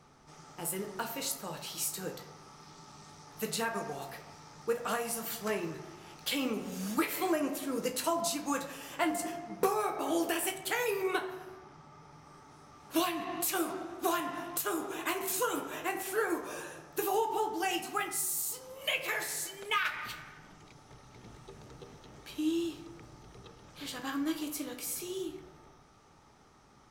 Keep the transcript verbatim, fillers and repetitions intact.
As in uffish thought he stood, the Jabberwock, with eyes of flame, came riffling through the Tulgey wood, and burbled as it came! One, two, one, two, and through, and through! The vorpal blades went snicker-snack! Puis, le Jabarnak est-il oxy?